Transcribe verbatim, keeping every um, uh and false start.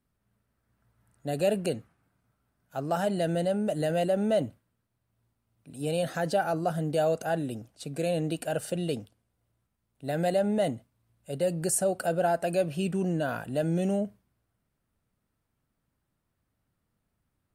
ነገር ግን አላህን ለመለመን የኔን ሐጃ አላህ እንዲያወጣልኝ ችግሬን እንዲቀርፍልኝ ለመለመን እደግ ሰው ቀብር አጠገብ ሂዱና ለምኑ